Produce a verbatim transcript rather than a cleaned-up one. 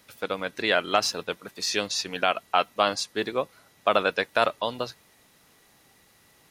interferometría láser de precisión similar a Advanced Virgo para detectar ondas